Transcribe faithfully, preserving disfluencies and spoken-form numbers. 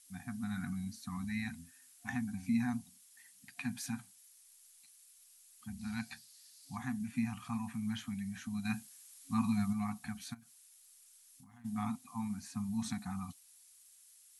بحب أنا الأماكن السعودية، بحب فيها الكبسة خد بالك، وأحب فيها الخروف المشوي اللي بيشوه ده برضه بيعملوه على الكبسة، وأحب عندهم السمبوسك على